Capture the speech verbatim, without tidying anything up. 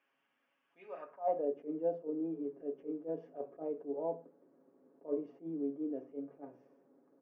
We will apply the changes only if the changes apply to all policies within the same class.